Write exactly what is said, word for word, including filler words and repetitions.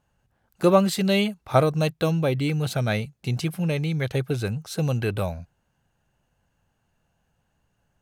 गोबांसिनै भारतनाट्यम बायदि मोसानाय दिन्थिफुंनायनि मेथाइफोरजों सोमोन्दो दं।